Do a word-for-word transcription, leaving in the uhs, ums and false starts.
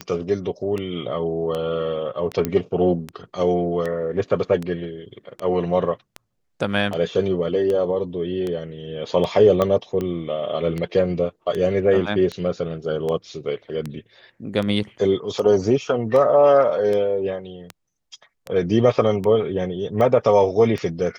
تسجيل دخول او او تسجيل خروج او لسه بسجل اول مره، تمام. علشان يبقى ليا برضو ايه يعني صلاحيه ان انا ادخل على المكان ده، يعني زي تمام، الفيس مثلا، زي الواتس، زي الحاجات دي. جميل. الاوثرايزيشن بقى آه، يعني دي مثلا بقول- يعني إيه، مدى توغلي في الداتا.